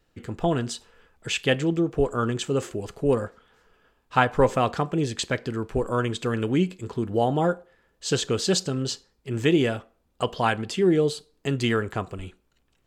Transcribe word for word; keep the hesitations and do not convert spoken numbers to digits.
components are scheduled to report earnings for the fourth quarter. High-profile companies expected to report earnings during the week include Walmart, Cisco Systems, NVIDIA, Applied Materials, and Deere and Company.